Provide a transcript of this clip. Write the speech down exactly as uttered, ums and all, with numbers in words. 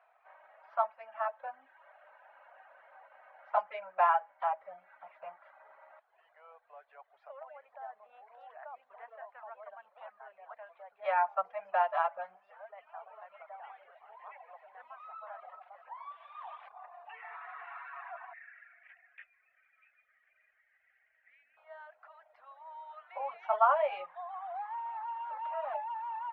Something happened. Something bad happened, I think. Yeah, something bad happened. Oh, it's alive.